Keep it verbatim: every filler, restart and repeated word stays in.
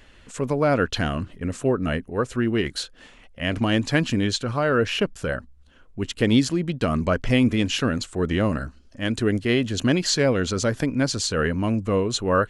for the latter town in a fortnight or three weeks, and my intention is to hire a ship there, which can easily be done by paying the insurance for the owner, and to engage as many sailors as I think necessary among those who are